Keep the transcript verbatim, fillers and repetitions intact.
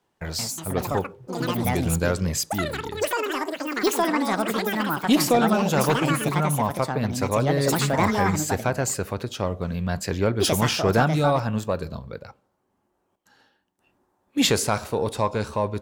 البته خب بدون درز نسبیه دیگه. یک سوال من جواب بدید بدونم موفق یک سوال من جواب بدید بدونم موفق به انتقال آخرین صفت از صفات چهارگانه متریال به شما شدم یا هنوز باید ادامه بدم؟ میشه سقف اتاق خواب